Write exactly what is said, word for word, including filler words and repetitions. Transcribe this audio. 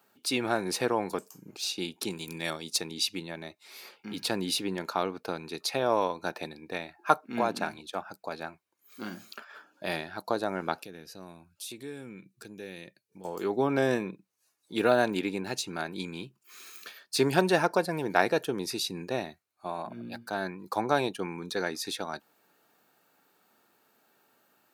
찜한 새로운 것이 있긴 있네요. 이천이십이 년에 음. 이천이십이 년 가을부터 이제 체어가 되는데 학과장이죠. 음. 학과장. 네. 네, 학과장을 맡게 돼서 지금 근데 뭐 요거는 일어난 일이긴 하지만 이미 지금 현재 학과장님이 나이가 좀 있으신데 어 음. 약간 건강에 좀 문제가 있으셔가지고